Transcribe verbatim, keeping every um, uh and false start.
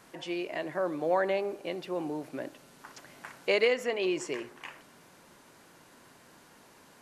and her mourning into a movement. It isn't easy.